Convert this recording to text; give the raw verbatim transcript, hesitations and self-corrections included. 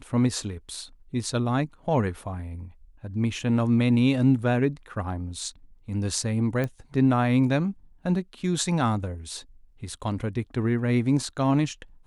from his lips is alike horrifying, admission of many and varied crimes, in the same breath denying them and accusing others, his contradictory ravings garnished